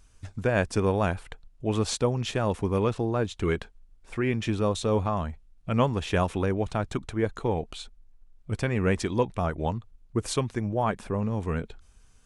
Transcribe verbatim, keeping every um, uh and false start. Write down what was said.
There to the left was a stone shelf with a little ledge to it, three inches or so high, and on the shelf lay what I took to be a corpse. At any rate it looked like one, with something white thrown over it.